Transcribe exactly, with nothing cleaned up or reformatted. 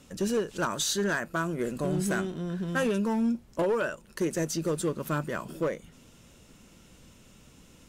就是老师来帮员工上，嗯嗯、那员工偶尔可以在机构做个发表会。